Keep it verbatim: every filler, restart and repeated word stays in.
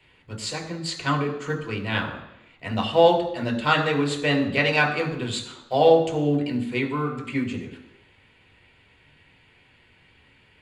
But seconds counted triply now, and the halt and the time they would spend getting up impetus all told in favor of the fugitive.